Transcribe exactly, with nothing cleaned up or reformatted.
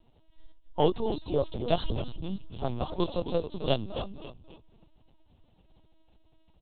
Autos, die auf dem Dach landen, fangen nach kurzer Zeit zu brennen an.